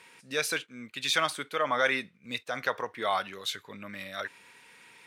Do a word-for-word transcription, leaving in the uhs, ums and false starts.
di essere, che ci sia una struttura magari mette anche a proprio agio, secondo me.